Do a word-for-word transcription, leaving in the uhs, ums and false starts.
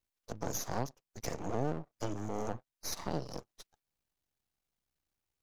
The both hearts became more and more silent.